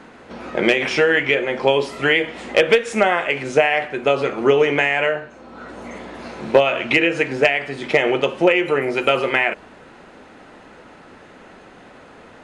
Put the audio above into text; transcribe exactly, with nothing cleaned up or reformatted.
And make sure you're getting it close to three. If it's not exact, it doesn't really matter. But get as exact as you can. With the flavorings, it doesn't matter.